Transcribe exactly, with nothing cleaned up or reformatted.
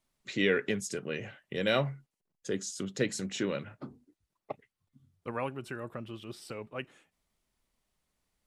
here instantly, you know? Takes takes some chewing. The relic material crunch is just so like